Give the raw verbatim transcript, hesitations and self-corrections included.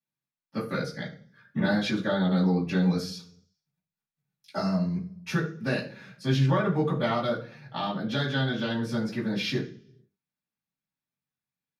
the first game. You know how she was going on her little journalist um, trip there. So she's wrote a book about it, um, and J. Jonah Jameson's given a shit